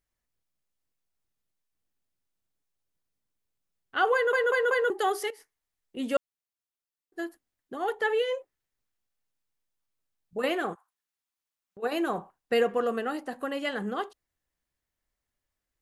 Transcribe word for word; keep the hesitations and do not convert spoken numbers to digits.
Ah, bueno, bueno, bueno, bueno, entonces. Y yo, no, está bien. Bueno, bueno, pero por lo menos estás con ella en las noches.